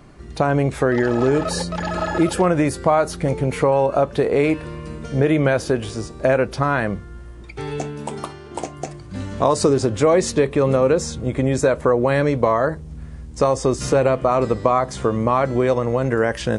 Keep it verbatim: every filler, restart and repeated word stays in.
Timing for your loops. Each one of these pots can control up to eight MIDI messages at a time. Also, there's a joystick, you'll notice. You can use that for a whammy bar. It's also set up out of the box for mod wheel in one direction